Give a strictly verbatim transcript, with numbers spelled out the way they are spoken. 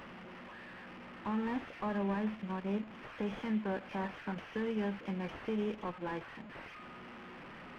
Unless otherwise noted, station broadcasts from studios in their city of license.